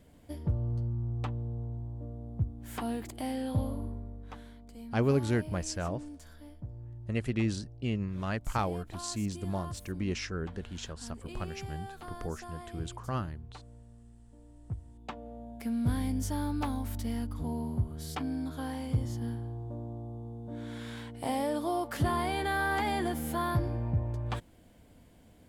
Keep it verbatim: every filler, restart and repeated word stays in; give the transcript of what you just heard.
I will exert myself, and if it is in my power to seize the monster, be assured that he shall suffer punishment proportionate to his crimes. Gemeinsam auf der großen Reise. Elro, kleiner Elefant.